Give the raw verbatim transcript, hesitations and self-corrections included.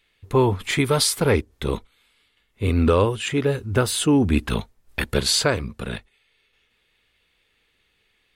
ci va stretto, indocile da subito e per sempre.